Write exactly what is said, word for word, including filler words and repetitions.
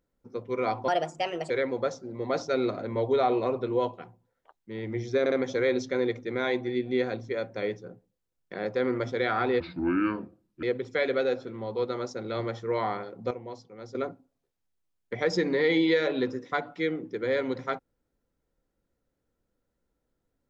التطوير العقاري، بس تعمل مشاريع ممثل ممثل موجودة على أرض الواقع، م- مش زي مشاريع الإسكان الاجتماعي دي اللي ليها الفئة بتاعتها. يعني تعمل مشاريع عالية شوية. هي بالفعل بدأت في الموضوع ده، مثلا لو مشروع دار مصر مثلا، بحيث إن هي اللي تتحكم، تبقى هي المتحكم